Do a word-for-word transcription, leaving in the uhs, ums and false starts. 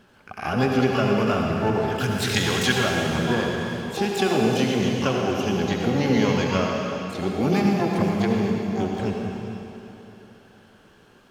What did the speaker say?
안 해주겠다는 건 아니고 약간 여지를 알았는데 실제로 움직임이 있다고 볼 수 있는 게 금융위원회가 지금 은행도 경쟁